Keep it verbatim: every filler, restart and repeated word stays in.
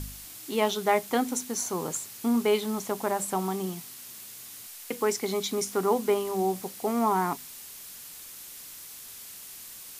e ajudar tantas pessoas. Um beijo no seu coração, maninha. Depois que a gente misturou bem o ovo com a